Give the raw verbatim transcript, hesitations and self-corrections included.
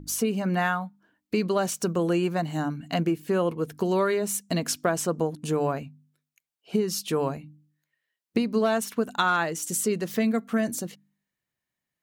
see him now, be blessed to believe in him, and be filled with glorious, inexpressible joy. His joy. Be blessed with eyes to see the fingerprints of